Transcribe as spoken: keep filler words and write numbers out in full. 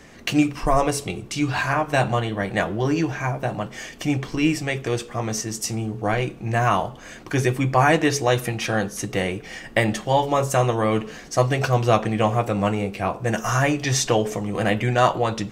Can you promise me? Do you have that money right now? Will you have that money? Can you please make those promises to me right now? Because if we buy this life insurance today and twelve months down the road, something comes up and you don't have the money account, then I just stole from you, and I do not want to